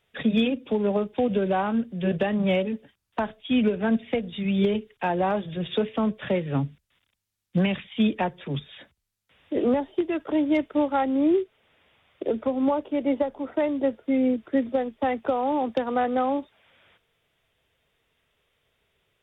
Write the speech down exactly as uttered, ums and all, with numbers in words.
Priez pour le repos de l'âme de Daniel, parti le vingt-sept juillet à l'âge de soixante-treize ans. Merci à tous. Merci de prier pour Annie, pour moi qui ai des acouphènes depuis plus de vingt-cinq ans en permanence.